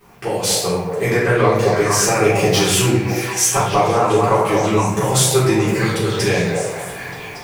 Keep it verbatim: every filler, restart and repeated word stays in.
posto, ed è bello anche pensare che Gesù sta parlando proprio di un posto dedicato a te.